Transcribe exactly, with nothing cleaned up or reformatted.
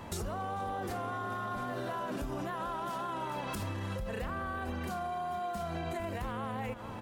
Solo alla luna racconterai